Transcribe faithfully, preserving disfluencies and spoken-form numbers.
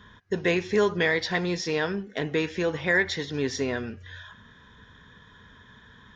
The Bayfield Maritime Museum and Bayfield Heritage Museum